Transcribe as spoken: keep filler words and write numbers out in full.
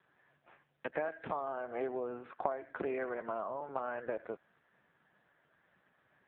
At that time, it was quite clear in my own mind that the